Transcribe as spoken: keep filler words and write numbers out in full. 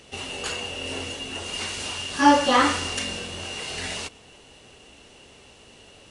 Thôi chà.